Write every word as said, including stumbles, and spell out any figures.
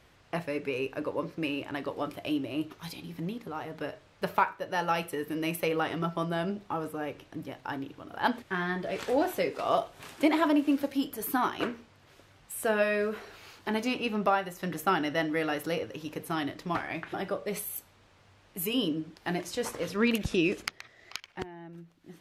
F O B, I got one for me and I got one for Amy. I don't even need a lighter, but the fact that they're lighters and they say light them up on them, I was like, yeah, I need one of them. And I also got, didn't have anything for Pete to sign, so, and I didn't even buy this for him to sign. I then realised later that he could sign it tomorrow. I got this zine and it's just, it's really cute. Um,